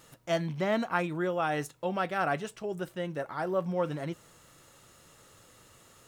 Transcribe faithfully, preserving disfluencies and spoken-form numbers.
And then I realized, oh my God, I just told the thing that I love more than anything